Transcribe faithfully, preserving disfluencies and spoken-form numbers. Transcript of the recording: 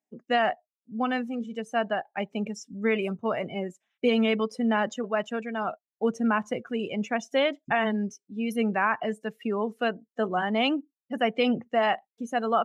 that one of the things you just said that I think is really important is being able to nurture where children are automatically interested and using that as the fuel for the learning. Because I think that you said a lot of